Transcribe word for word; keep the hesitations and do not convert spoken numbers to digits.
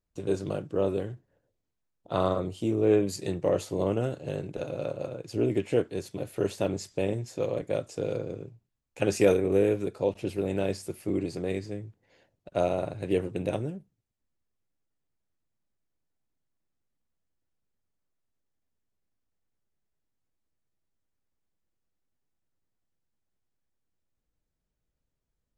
to visit my brother. Um, he lives in Barcelona, and uh, it's a really good trip. It's my first time in Spain, so I got to kind of see how they live. The culture is really nice. The food is amazing. Uh, have you ever been down there?